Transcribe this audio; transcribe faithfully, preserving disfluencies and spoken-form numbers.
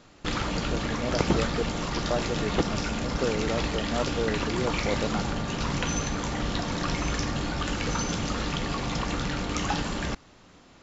Es el primer afluente principal del nacimiento del brazo norte del río Paraná.